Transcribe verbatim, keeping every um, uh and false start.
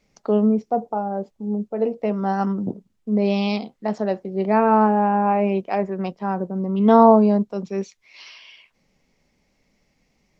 con mis papás como por el tema mm, de las horas de llegada, y a veces me quedaba donde mi novio, entonces